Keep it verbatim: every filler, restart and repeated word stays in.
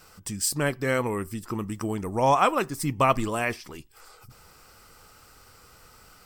to SmackDown or if he's going to be going to Raw. I would like to see Bobby Lashley